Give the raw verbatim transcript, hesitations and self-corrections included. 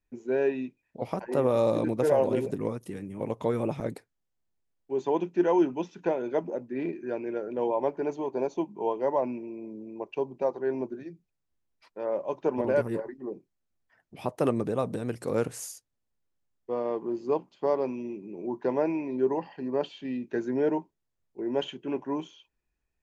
ازاي وحتى بقى هيسيب مدافع الفرقه ضعيف على دلوقتي يعني، ولا قوي ولا حاجة. واصاباته كتير قوي. بص كان غاب قد ايه يعني، ل- لو عملت نسبه وتناسب هو غاب عن الماتشات بتاعه ريال مدريد آه، اكتر ما اه دي لعب حقيقة. تقريبا. وحتى لما بيلعب بيعمل كوارث. فبالظبط فعلا. وكمان يروح يمشي كازيميرو ويمشي توني كروس